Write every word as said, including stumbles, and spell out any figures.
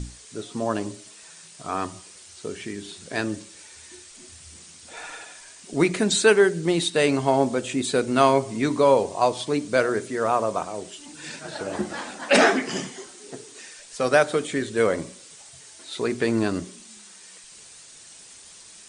this morning. Um, so she's, and we considered me staying home, but she said, no, you go. I'll sleep better if you're out of the house. So, so that's what she's doing, sleeping and